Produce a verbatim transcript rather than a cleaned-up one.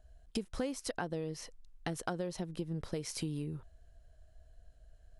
Give place to others as others have given place to you.